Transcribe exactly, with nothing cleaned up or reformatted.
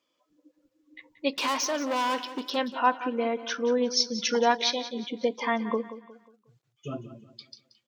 The castle walk became popular through its introduction into the tango.